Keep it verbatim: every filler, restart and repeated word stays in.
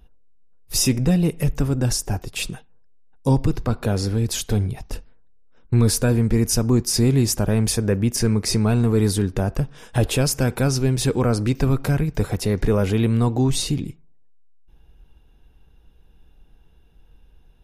Всегда ли этого достаточно? Опыт показывает, что нет. Мы ставим перед собой цели и стараемся добиться максимального результата, а часто оказываемся у разбитого корыта, хотя и приложили много усилий.